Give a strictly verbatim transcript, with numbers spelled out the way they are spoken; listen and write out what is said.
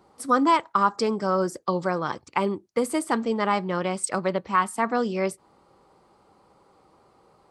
It's one that often goes overlooked. And this is something that I've noticed over the past several years